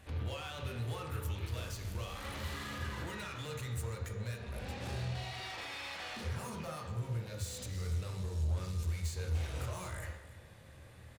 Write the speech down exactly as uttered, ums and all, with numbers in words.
Wild and wonderful classic rock. We're not looking for a commitment. How about moving us to your number one preset in your car?